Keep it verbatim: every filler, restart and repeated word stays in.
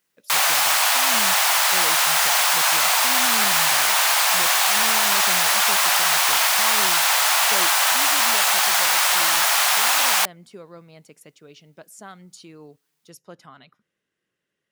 It's just like a huge relationship with your family members, with anyone within your ecosystem, with your colleagues. So usually the applicable to a lot of them to a romantic situation, but some to just platonic